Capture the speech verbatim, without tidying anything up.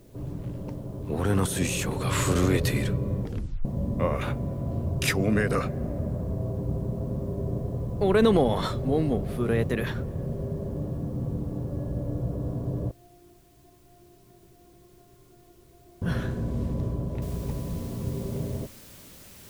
俺の水晶が震えている。ああ、共鳴だ。俺のもウォンウォン震えてる。